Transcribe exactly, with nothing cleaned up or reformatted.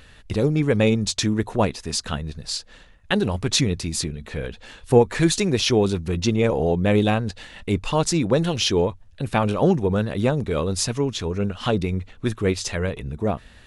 It only remained to requite this kindness, and an opportunity soon occurred. For coasting the shores of Virginia or Maryland, a party went on shore and found an old woman, a young girl, and several children hiding with great terror in the ground.